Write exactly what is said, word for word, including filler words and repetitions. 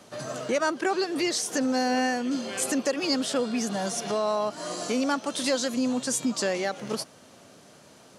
Ja mam problem, wiesz, z tym, z tym terminem show biznes, bo ja nie mam poczucia, że w nim uczestniczę. Ja po prostu